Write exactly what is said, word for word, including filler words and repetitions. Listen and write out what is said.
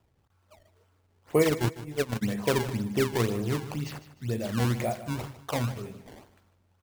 Fue elegido en el mejor quinteto de rookies de la America East Conference.